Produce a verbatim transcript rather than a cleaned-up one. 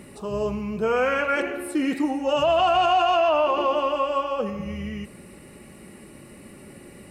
Tante vezzi tuoi